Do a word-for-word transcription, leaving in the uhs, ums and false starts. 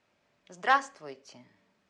Здравствуйте.